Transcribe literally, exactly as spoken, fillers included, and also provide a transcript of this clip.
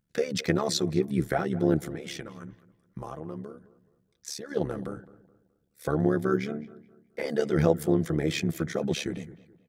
The page can also give you valuable information on model number, serial number, firmware version, and other helpful information for troubleshooting.